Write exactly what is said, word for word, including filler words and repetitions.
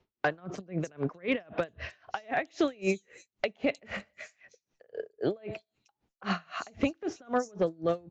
not something that I'm great at, but I actually, I can't, like, I think the summer was a low